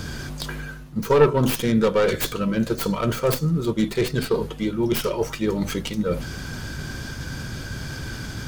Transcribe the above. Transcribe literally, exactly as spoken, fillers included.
Im Vordergrund stehen dabei Experimente zum Anfassen sowie technische und biologische Aufklärung für Kinder.